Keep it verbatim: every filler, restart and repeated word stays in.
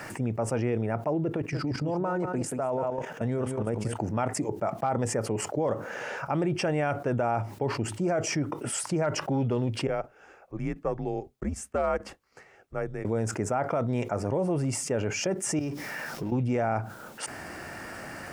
s tými pasažiermi na palube, totiž už normálne pristálo na newyorskom letisku v marci o pár mesiacov skôr. Američania teda pošlú stíhačku, stíhačku donútia lietadlo pristáť na jednej vojenskej základni a z hrozou zistia, že všetci ľudia